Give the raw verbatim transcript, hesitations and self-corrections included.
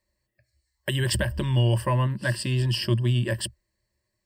Are you expecting more from him next season? Should we expect